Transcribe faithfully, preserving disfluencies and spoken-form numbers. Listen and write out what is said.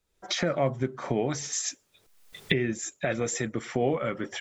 The structure of the course is, as I said before, over